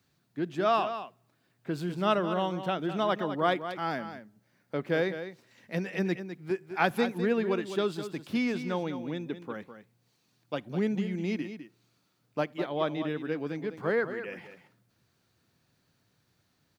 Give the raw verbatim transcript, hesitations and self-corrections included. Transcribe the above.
Good job. Because there's not a wrong time. There's not like a right time. Okay? And and the, the, I think really what it shows us, the key is knowing when to pray. Like, when do you need it? Like, yeah, oh, I need it every day. Well, then good, pray every day.